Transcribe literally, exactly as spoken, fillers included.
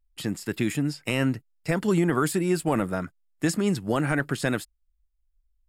institutions, and Temple University is one of them. This means one hundred percent of